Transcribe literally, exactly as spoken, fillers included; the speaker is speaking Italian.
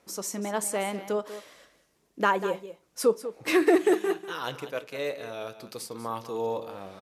so se me la sento, dai, su. Ah, anche perché eh, tutto sommato... Eh...